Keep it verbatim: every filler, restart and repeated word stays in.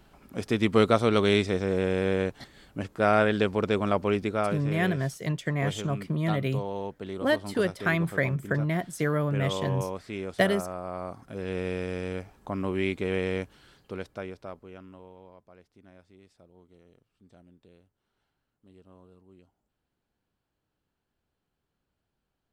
Este tipo de casos, lo que dices, eh, mezclar el deporte con la política a veces, the unanimous international pues, community led to a time frame for net zero emissions. Pero, sí, o sea, that is, eh, cuando vi que todo el estadio estaba apoyando a Palestina y así, es algo que sinceramente me llenó de orgullo.